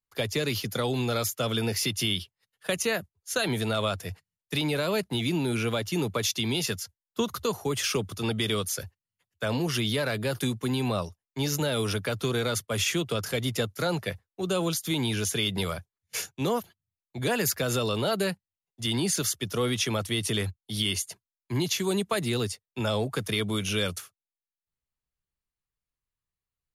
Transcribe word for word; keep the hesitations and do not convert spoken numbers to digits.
котяры хитроумно расставленных сетей. Хотя сами виноваты. Тренировать невинную животину почти месяц тут кто хочешь шепота наберется. К тому же я рогатую понимал, не знаю уже который раз по счету отходить от транка удовольствие ниже среднего. Но Галя сказала «надо», Денисов с Петровичем ответили «есть». Ничего не поделать, наука требует жертв.